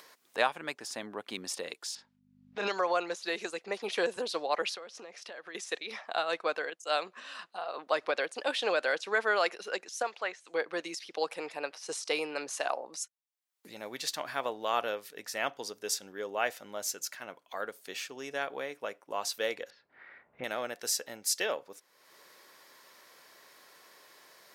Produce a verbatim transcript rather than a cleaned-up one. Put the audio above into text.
They often make the same rookie mistakes. The number one mistake is like making sure that there's a water source next to every city, uh, like whether it's um, uh, like whether it's an ocean, whether it's a river, like like some place where, where these people can kind of sustain themselves. You know, we just don't have a lot of examples of this in real life unless it's kind of artificially that way, like Las Vegas. You know, and at the and still with